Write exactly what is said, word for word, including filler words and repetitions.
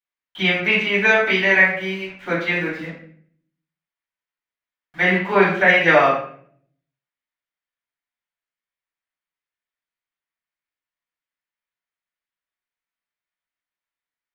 कीमती चीज है पीले रंग की। सोचिए सोचिए। बिल्कुल सही जवाब।